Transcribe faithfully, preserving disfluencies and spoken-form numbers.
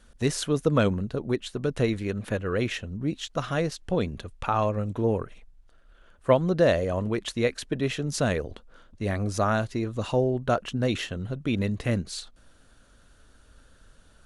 This was the moment at which the Batavian Federation reached the highest point of power and glory. From the day on which the expedition sailed, the anxiety of the whole Dutch nation had been intense.